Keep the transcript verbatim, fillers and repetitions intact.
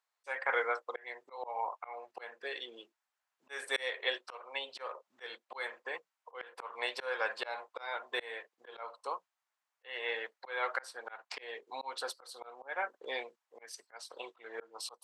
de carreras, por ejemplo, a un puente y desde el tornillo del puente o el tornillo de la llanta de, del auto eh, puede ocasionar que muchas personas mueran, en, en este caso incluidos nosotros.